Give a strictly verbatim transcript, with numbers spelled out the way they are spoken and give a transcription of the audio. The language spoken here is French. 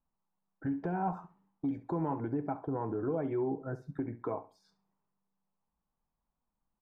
Plus tard, il commande le département de l'Ohio ainsi que du corps.